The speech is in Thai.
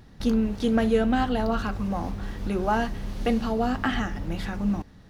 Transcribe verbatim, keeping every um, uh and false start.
กินกินมาเยอะมากแล้วอะค่ะคุณหมอหรือว่าเป็นเพราะว่าอาหารไหมคะคุณหมอ